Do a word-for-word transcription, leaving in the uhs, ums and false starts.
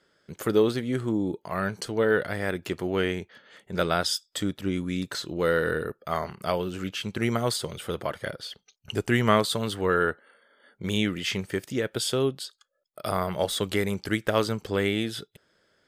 For those of you who aren't aware, I had a giveaway in the last two, three weeks where um, I was reaching three milestones for the podcast. The three milestones were me reaching fifty episodes, um, also getting three thousand plays